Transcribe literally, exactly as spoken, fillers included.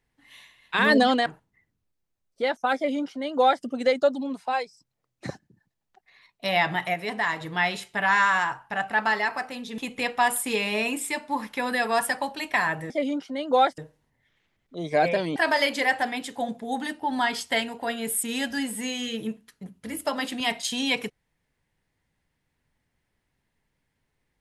Ah, não, né? Que é fácil, a gente nem gosta, porque daí todo mundo faz. É, ma- é verdade, mas para para trabalhar com atendimento, tem que ter paciência, porque o negócio é complicado. Que a gente nem gosta. Exatamente. Trabalhei diretamente com o público, mas tenho conhecidos e, e principalmente minha tia, que